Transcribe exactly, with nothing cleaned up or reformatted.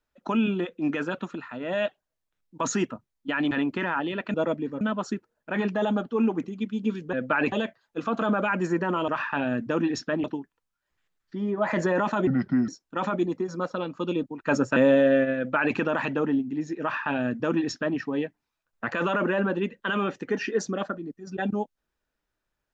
كل انجازاته في الحياه بسيطه، يعني ما هننكرها عليه، لكن درب ليفربول انها بسيطه. الراجل ده لما بتقول له بتيجي بيجي في بالك. بعد كده الفتره ما بعد زيدان على راح الدوري الاسباني طول. في واحد زي رافا بينيتيز رافا بينيتيز مثلا فضل يقول كذا سنه، آه بعد كده راح الدوري الانجليزي، راح الدوري الاسباني شويه، بعد كده درب ريال مدريد. انا ما بفتكرش اسم رافا بينيتيز لانه